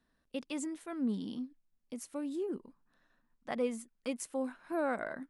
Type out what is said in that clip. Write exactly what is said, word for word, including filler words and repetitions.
It isn't for me, it's for you. That is, it's for her.